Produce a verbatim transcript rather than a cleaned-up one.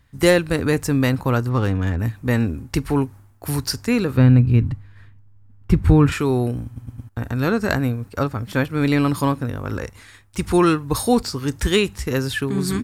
הבדל בעצם בין כל הדברים האלה, בין טיפול קבוצתי לבין נגיד טיפול שהוא, אני לא יודעת, אני עוד פעם, משתמש במילים לא נכונות כנראה, אבל טיפול בחוץ, ריטריט, איזשהו